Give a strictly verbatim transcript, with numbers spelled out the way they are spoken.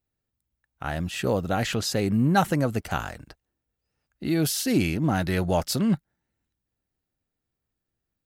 I am sure that I shall say nothing of the kind. You see, my dear Watson,